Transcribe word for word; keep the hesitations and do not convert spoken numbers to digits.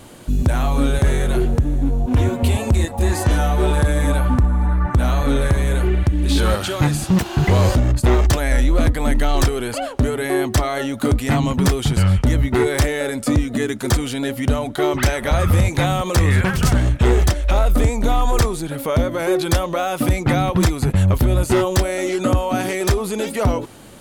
Now or later, you can get this now or later. Now or later, it's your yeah. choice. Whoa, stop playing, you acting like I don't do this. Build an empire, you cookie, I'ma be Lucius. Give you good head until you get a contusion. If you don't come back, I think I'm a loser. Yeah, I think I'm a loser. If I ever had your number, I think I would use it. I'm feeling some way, you know I hate losing if you're